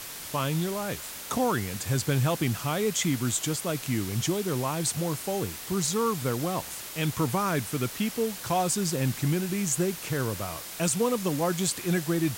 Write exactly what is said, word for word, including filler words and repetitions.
Define your life. Corient has been helping high achievers just like you enjoy their lives more fully, preserve their wealth, and provide for the people, causes, and communities they care about. As one of the largest integrated